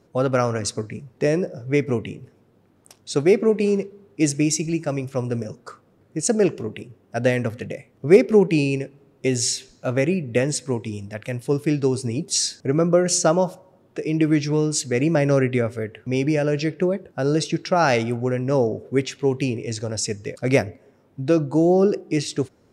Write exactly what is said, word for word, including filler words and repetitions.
or the brown rice protein. Then whey protein. So whey protein is basically coming from the milk. It's a milk protein at the end of the day. Whey protein is a very dense protein that can fulfill those needs. Remember, some of the individuals, very minority of it, may be allergic to it. Unless you try, you wouldn't know which protein is going to sit there. Again, the goal is to